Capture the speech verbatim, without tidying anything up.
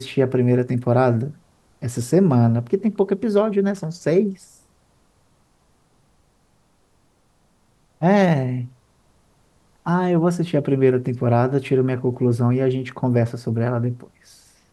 assistir a primeira temporada essa semana, porque tem pouco episódio, né? São seis. É. Ah, eu vou assistir a primeira temporada, tiro minha conclusão e a gente conversa sobre ela depois.